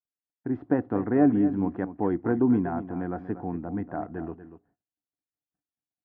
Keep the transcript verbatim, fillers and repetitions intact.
rispetto al realismo che ha poi predominato nella seconda metà dell'Ottocento.